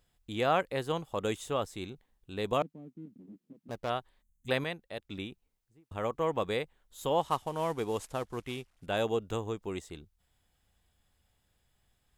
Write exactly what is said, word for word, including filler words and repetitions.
ইয়াৰ এজন সদস্য আছিল লেবাৰ পাৰ্টিৰ ভৱিষ্যৎ নেতা ক্লেমেণ্ট এটলি, যি ভাৰতৰ বাবে স্ব-শাসনৰ ব্যৱস্থাৰ প্ৰতি দায়বদ্ধ হৈ পৰিছিল।